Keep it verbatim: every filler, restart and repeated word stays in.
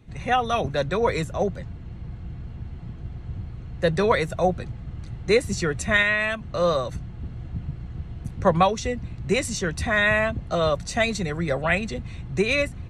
Hello, the door is open. The door is open. This is your time of promotion. This is your time of changing and rearranging. This